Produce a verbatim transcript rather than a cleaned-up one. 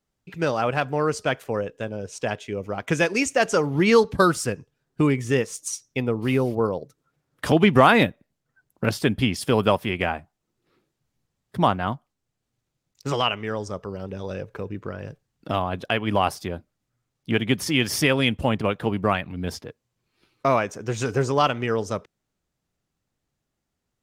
Mill, I would have more respect for it than a statue of Rock, because at least that's a real person who exists in the real world. Kobe Bryant, rest in peace, Philadelphia guy. Come on now. There's a lot of murals up around L A of Kobe Bryant. Oh, I, I, we lost you. You had a good, you had a salient point about Kobe Bryant, and we missed it. Oh, it's, there's a, there's a lot of murals up